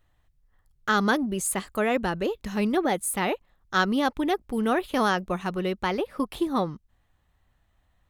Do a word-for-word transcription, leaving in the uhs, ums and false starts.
আমাক বিশ্বাস কৰাৰ বাবে ধন্যবাদ ছাৰ। আমি আপোনাক পুনৰ সেৱা আগবঢ়াবলৈ পালে সুখী হ'ম।